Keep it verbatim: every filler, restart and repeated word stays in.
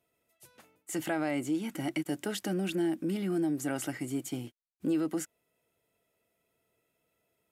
Цифровая диета — это то, что нужно миллионам взрослых и детей. Не выпускать